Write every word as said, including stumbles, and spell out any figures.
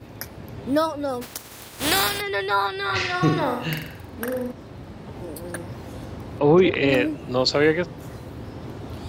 No, no. No, no, no, no, no, no, no. Uy, eh, no sabía que...